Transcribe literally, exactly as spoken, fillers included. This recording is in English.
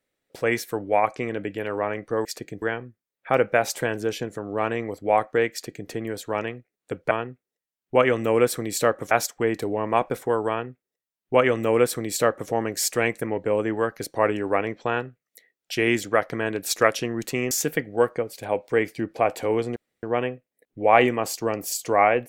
place for walking in a beginner running program, how to best transition from running with walk breaks to continuous running, the run, what you'll notice when you start the best way to warm up before a run, what you'll notice when you start performing strength and mobility work as part of your running plan, Jay's recommended stretching routine, specific workouts to help break through plateaus in your running, why you must run strides,